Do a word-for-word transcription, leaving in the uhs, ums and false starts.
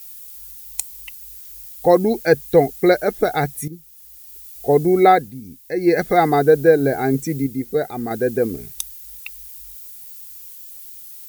Kɔɖu etɔ̃ kple eƒe ati. Kɔɖu la ɖi eye eƒe amadede le aŋutiɖiɖi ƒe amadede me.